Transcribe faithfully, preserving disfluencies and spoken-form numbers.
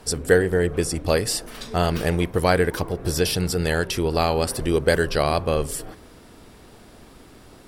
It's a very, very busy place, um, and we provided a couple positions in there to allow us to do a better job of